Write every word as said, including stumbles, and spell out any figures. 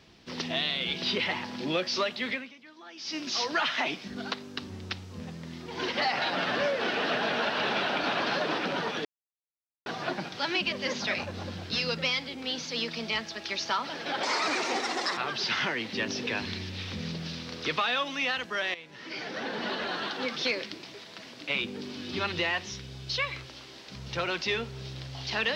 Hey, yeah, looks like you're gonna get your license. All right. Let me get this straight. You abandoned me so you can dance with yourself? I'm sorry, Jessica. If I only had a brain. You're cute. Hey, you want to dance? Sure. Toto, too? Toto?